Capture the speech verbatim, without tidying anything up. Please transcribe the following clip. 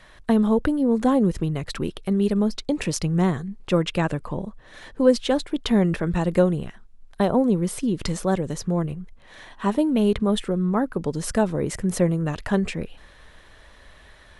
I am hoping you will dine with me next week and meet a most interesting man, George Gathercole, who has just returned from Patagonia. I only received his letter this morning, having made most remarkable discoveries concerning that country.